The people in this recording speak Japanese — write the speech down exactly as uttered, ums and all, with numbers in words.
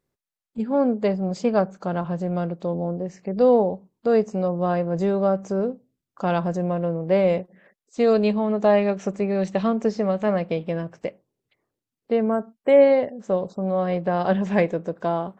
日本ってそのしがつから始まると思うんですけど、ドイツの場合はじゅうがつから始まるので、一応日本の大学卒業して半年待たなきゃいけなくて。で、待って、そう、その間、アルバイトとか、